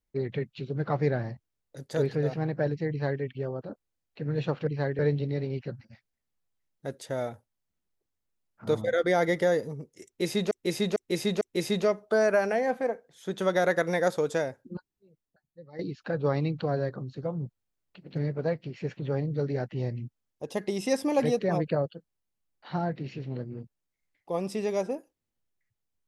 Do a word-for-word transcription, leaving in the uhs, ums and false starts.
Related चीजों में काफी रहा है। अच्छा तो इस वजह अच्छा। से मैंने पहले से डिसाइडेड किया हुआ था कि मुझे सॉफ्टवेयर सॉफ्टवेयर इंजीनियरिंग ही करनी है। अच्छा तो फिर हाँ। अभी आगे क्या, इसी जॉब इसी जॉब इसी जॉब इसी जॉब पे रहना है या फिर स्विच वगैरह करने का सोचा है? नहीं, पहले भाई इसका ज्वाइनिंग तो आ जाए कम से कम, क्योंकि तुम्हें पता है टीसीएस की ज्वाइनिंग जल्दी आती है नहीं। अच्छा टीसीएस में लगी है देखते हैं अभी तुम्हारी? क्या होता है। हाँ टीसीएस में लगी है। कौन सी जगह से?